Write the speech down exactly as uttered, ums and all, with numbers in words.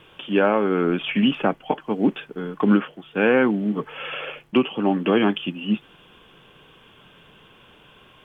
qui a euh, suivi sa propre route, euh, comme le français ou d'autres langues d'oïl hein, qui existent.